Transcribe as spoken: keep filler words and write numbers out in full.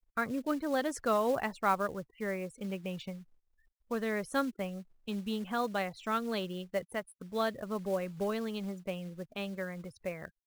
"Aren't you going to let us go?" asked Robert with furious indignation. For there is something in being held by a strong lady that sets the blood of a boy boiling in his veins with anger and despair.